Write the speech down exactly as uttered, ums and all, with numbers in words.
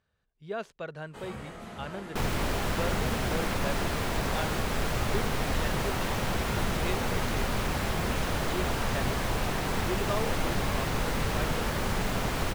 या स्पर्धांपैकी आनंदने Berlin world badminton आणि Wimbledon championship, टेनिसमध्ये Munich games tennis, Bilbao world badminton finals